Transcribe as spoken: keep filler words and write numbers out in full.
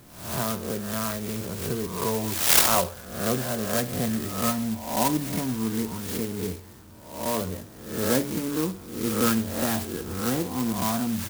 However, now it is until it goes out. Notice how the right candle is burning. All of the candles were lit on the same day. All of them. The right candle is burning faster. The red on the bottom